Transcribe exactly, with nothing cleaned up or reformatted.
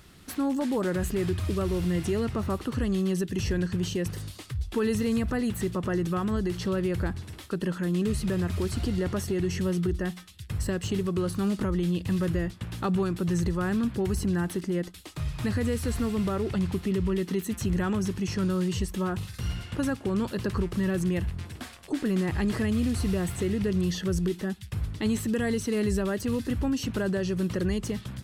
С Нового Бора расследуют уголовное дело по факту хранения запрещенных веществ. В поле зрения полиции попали два молодых человека, которые хранили у себя наркотики для последующего сбыта, сообщили в областном управлении эм вэ дэ. Обоим подозреваемым по восемнадцать лет. Находясь в Сосновом Бору, они купили более тридцати граммов запрещенного вещества. По закону это крупный размер. Купленное они хранили у себя с целью дальнейшего сбыта. Они собирались реализовать его при помощи продажи в интернете,